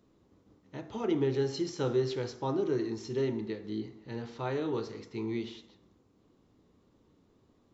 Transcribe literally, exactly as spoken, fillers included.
Airport Emergency Service responded to the incident immediately and the fire was extinguished.